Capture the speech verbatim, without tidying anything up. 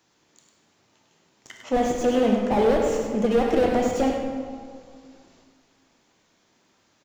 властелин колец две крепости.